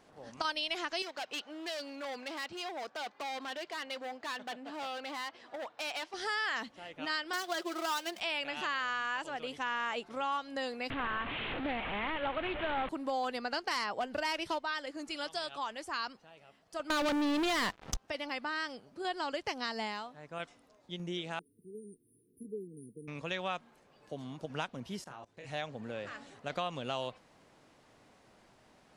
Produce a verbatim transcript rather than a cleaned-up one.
ตอนนี้นะคะก็อยู่กับอีกหนึ่งหนุ่มนะคะที่โอ้โหเติบโตมาด้วยกันในวงการบันเทิงนะคะโอ้โห เอ เอฟ ห้านานมากเลยคุณรอนนั่นเองนะคะสวัสดีค่ะอีกรอบหนึ่งนะคะแหมเราก็ได้เจอคุณโบเนี่ยมาตั้งแต่วันแรกที่เข้าบ้านเลยจริงๆแล้วเจอก่อนด้วยซ้ำจนมาวันนี้เนี่ยเป็นยังไงบ้างเพื่อนเราได้แต่งงานแล้วใช่ก็ยินดีครับพี่โบเป็นเขาเรียกว่าผมผมรักเหมือนพี่สาวแท้ๆของผมเลยแล้วก็เหมือนเรา